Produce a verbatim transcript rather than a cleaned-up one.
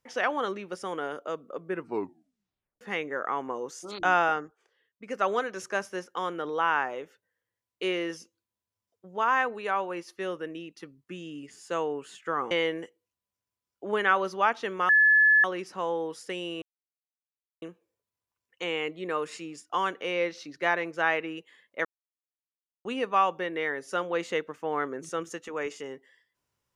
Actually, I want to leave us on a, a, a bit of a hanger almost, Mm. um, because I want to discuss this on the live. Is why we always feel the need to be so strong. And when I was watching Molly's whole scene, and you know she's on edge, she's got anxiety. We have all been there in some way, shape, or form in some situation.